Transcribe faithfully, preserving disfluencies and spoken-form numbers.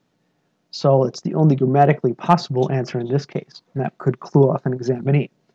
So it's the only grammatically possible answer in this case, and that could clue off an examinee.